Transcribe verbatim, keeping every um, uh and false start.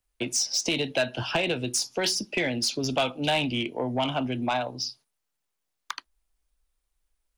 stated that the height of its first appearance was about ninety or one hundred miles.